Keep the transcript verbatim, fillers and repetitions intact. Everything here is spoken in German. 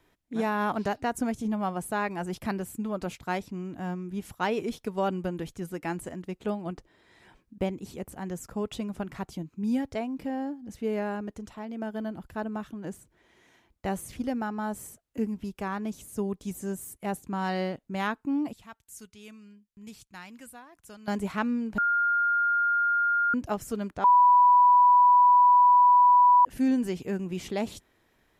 Ja, und da, dazu möchte ich nochmal was sagen. Also ich kann das nur unterstreichen, ähm, wie frei ich geworden bin durch diese ganze Entwicklung. Und wenn ich jetzt an das Coaching von Kathi und mir denke, das wir ja mit den Teilnehmerinnen auch gerade machen, ist, dass viele Mamas irgendwie gar nicht so dieses erstmal merken, ich habe zu dem nicht Nein gesagt, sondern sie haben auf so einem Da- fühlen sich irgendwie schlecht.